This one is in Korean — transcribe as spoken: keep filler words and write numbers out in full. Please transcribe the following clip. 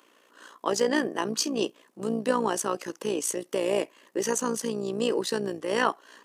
어제는 남친이 문병 와서 곁에 있을 때 의사 선생님이 오셨는데요.